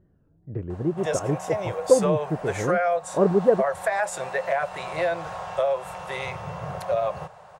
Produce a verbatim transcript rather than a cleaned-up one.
delivery की तारीख से हफ्तों बीत चुके हैं और मुझे are fastened at the end of the uh,